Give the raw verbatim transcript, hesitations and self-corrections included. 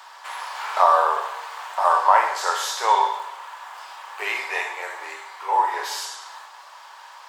our, our minds are still bathing in the glorious